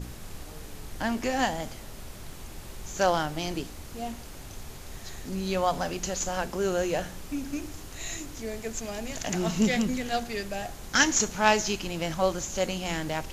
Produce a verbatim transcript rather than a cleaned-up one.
I'm good. So, uh, Mandy. Yeah? You won't let me touch the hot glue, will you? You want to get some on you? No, okay, I can help you with that. I'm surprised you can even hold a steady hand after